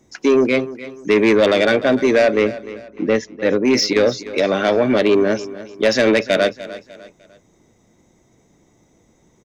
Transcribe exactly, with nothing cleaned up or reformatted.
extinguen debido a la gran cantidad de desperdicios que a las aguas marinas, ya sean de carácter